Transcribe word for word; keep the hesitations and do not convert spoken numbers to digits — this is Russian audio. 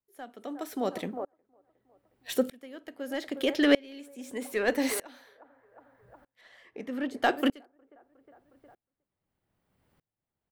А потом посмотрим. Что придает такой, знаешь, кокетливой реалистичности в это все. И ты вроде так, вроде